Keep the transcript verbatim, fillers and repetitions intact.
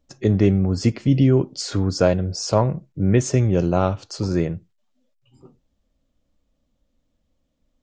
in dem Musikvideo zu seinem Song "Missing Your Love" zu sehen.